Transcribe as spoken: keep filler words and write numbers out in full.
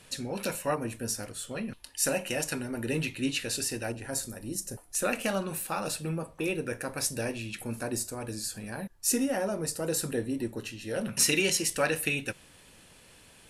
Uma outra forma de pensar o sonho? Será que esta não é uma grande crítica à sociedade racionalista? Será que ela não fala sobre uma perda da capacidade de contar histórias e sonhar? Seria ela uma história sobre a vida e o cotidiano? Seria essa história feita